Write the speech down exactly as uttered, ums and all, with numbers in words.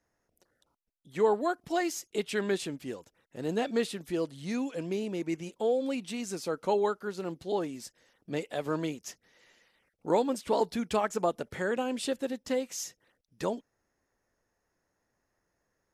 Your workplace, it's your mission field. And in that mission field, you and me may be the only Jesus our coworkers and employees may ever meet. Romans twelve two talks about the paradigm shift that it takes. Don't